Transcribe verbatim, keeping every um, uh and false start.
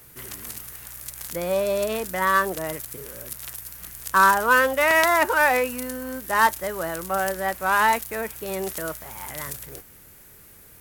They blangers stood. I wonder where you got the well, boy, that washed your skin so fair and clean.